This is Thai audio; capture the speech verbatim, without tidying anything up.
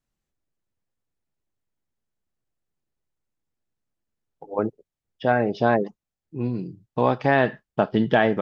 โอ้ใช่ใช่อืมเพราะว่าแค่ตัดสินใจ